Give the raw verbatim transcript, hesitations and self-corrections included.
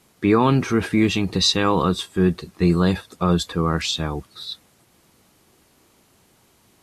Beyond refusing to sell us food, they left us to ourselves.